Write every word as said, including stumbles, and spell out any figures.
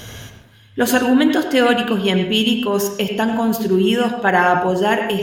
Los argumentos teóricos y empíricos están construidos para apoyar